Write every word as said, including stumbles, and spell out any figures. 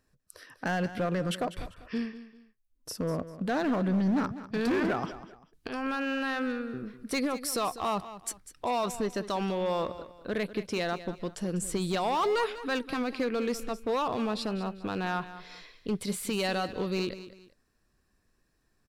är ett bra ledarskap. Mm. Så där har du mina. Mm. Du bra. Ja, men jag tycker också att avsnittet om att rekrytera på potential väl kan vara kul att lyssna på om man känner att man är intresserad och vill